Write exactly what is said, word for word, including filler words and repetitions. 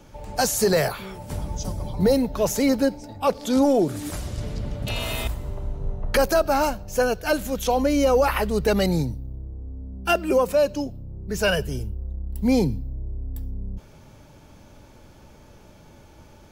السلاح من قصيدة الطيور كتبها سنة ألف وتسعمية وواحد وتمانين قبل وفاته بسنتين. مين؟